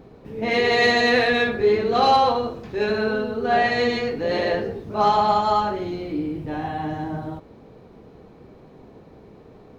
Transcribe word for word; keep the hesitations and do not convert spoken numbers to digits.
Here below to lay this body down.